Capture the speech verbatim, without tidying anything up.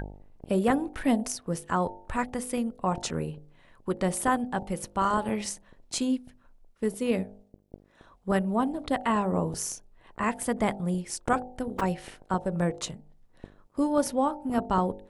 A young prince was out practicing archery with the son of his father's chief vizier, when one of the arrows accidentally struck the wife of a merchant, who was walking about